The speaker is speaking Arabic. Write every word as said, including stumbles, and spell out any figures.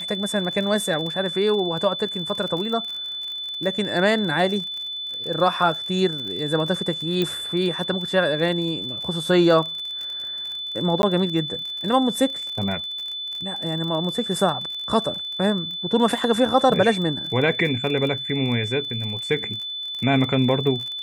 محتاج مثلا مكان واسع ومش عارف ايه وهتقعد تركن فتره طويله، لكن امان عالي، الراحه كتير زي ما قلت، في تكييف، في حتى ممكن تشغل اغاني، خصوصيه، الموضوع جميل جدا. انما الموتوسيكل تمام. لا يعني الموتوسيكل صعب، خطر، فاهم؟ وطول ما في حاجه فيها خطر بلاش ماشي، منها. ولكن خلي بالك في مميزات ان الموتوسيكل مهما كان برضو